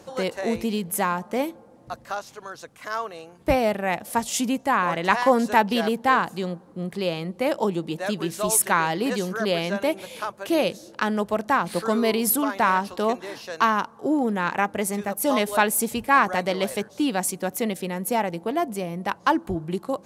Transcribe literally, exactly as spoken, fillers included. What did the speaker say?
utilizzate per facilitare la contabilità di un, un cliente o gli obiettivi fiscali di un cliente, che hanno portato come risultato a una rappresentazione falsificata dell'effettiva situazione finanziaria di quell'azienda al pubblico